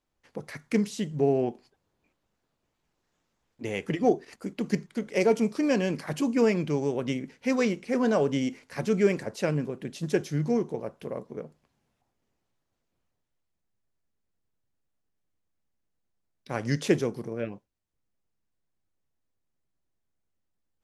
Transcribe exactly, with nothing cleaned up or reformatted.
뭐 가끔씩 뭐 네, 그리고 그 또 그 그 애가 좀 크면은 가족 여행도 어디 해외 해외나 어디 가족 여행 같이 하는 것도 진짜 즐거울 것 같더라고요. 아, 유체적으로요.